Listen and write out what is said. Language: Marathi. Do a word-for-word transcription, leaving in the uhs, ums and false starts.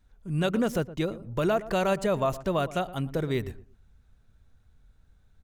नग्न सत्य बलात्काराच्या वास्तवाचा अंतर्वेध